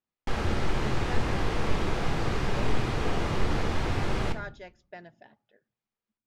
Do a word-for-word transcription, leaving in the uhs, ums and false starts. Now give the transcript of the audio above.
Project's benefactor.